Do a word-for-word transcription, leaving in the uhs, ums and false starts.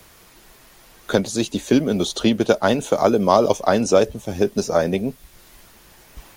Könnte sich die Filmindustrie bitte ein für alle Mal auf ein Seitenverhältnis einigen?